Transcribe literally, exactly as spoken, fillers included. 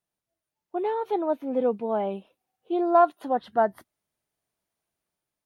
When Alvin was a little boy, he loved to watch birds